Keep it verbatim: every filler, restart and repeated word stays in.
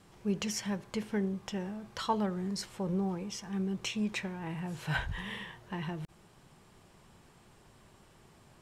We just have different uh, tolerance for noise. I'm a teacher. I have, uh, I have